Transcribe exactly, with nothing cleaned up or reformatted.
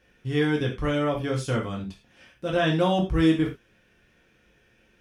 Hear the prayer of your servant, that I know pray before